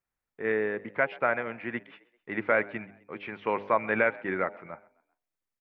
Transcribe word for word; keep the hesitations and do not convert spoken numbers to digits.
Ee, birkaç tane öncelik Elif Erkin için sorsam neler gelir aklına?